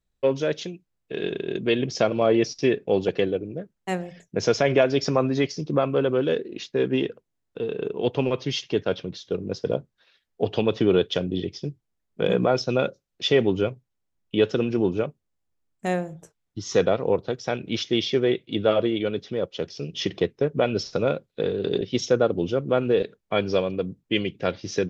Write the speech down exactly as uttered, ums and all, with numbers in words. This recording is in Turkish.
olacağı için e, belli bir sermayesi olacak ellerinde. Evet. Mesela sen geleceksin bana diyeceksin ki ben böyle böyle işte bir e, otomotiv şirketi açmak istiyorum mesela. Otomotiv üreteceğim diyeceksin. Hı. Ve ben sana şey bulacağım. Yatırımcı bulacağım. Evet. Hissedar, ortak. Sen işleyişi ve idari yönetimi yapacaksın şirkette. Ben de sana e, hissedar bulacağım. Ben de aynı zamanda bir miktar hisse